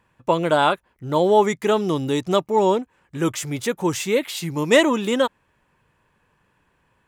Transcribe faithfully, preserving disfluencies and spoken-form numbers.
पंगडाक नवो विक्रम नोंदयतना पळोवन लक्ष्मीचे खोशयेक शीममेर उरलीना.